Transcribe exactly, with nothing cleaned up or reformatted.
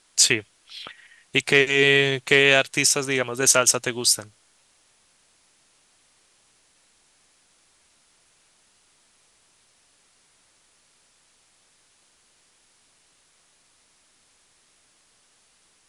Sí. ¿Y qué, qué artistas, digamos, de salsa te gustan?